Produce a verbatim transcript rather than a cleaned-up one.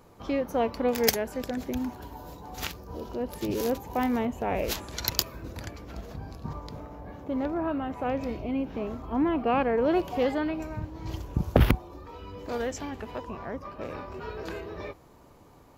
Cute to like put over a dress or something. Look, let's see. Let's find my size. They never have my size in anything. Oh my god, are little kids running around here? Oh, they sound like a fucking earthquake.